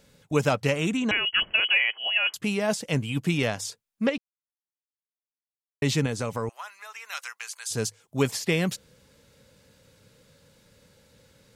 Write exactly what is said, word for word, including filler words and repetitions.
with up to eighty-nine U S P S and U P S. Make vision as over one million other businesses with stamps.